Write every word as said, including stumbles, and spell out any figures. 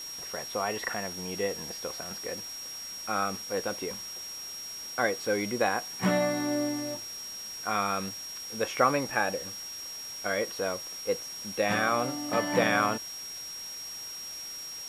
fret. So I just kind of mute it and it still sounds good. Um, but it's up to you. Alright, so you do that. Um, the strumming pattern. Alright, so it's down, up, down.